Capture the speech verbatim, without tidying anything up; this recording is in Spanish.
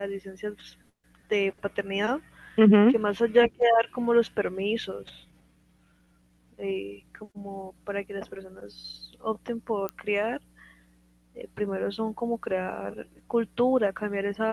las licencias de paternidad, uh-huh. que más allá que dar como los permisos, eh, como para que las personas opten por criar, eh, primero son como crear cultura, cambiar esa